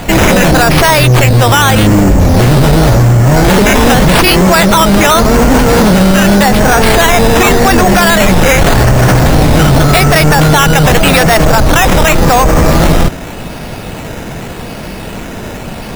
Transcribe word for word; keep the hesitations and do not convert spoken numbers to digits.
chilometro sei, cento vai, destra cinque, occhio, destra sei, cinque, lunga la rete, e trenta stacca per bivio destra, tre, corretto,